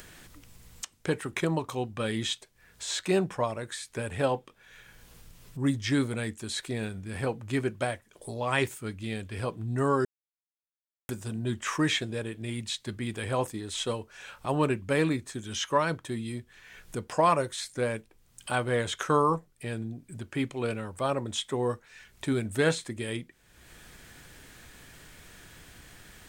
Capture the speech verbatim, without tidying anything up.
petrochemical-based skin products that help rejuvenate the skin, to help give it back life again, to help nourish the nutrition that it needs to be the healthiest. So I wanted Bailey to describe to you the products that I've asked her and the people in our vitamin store to investigate.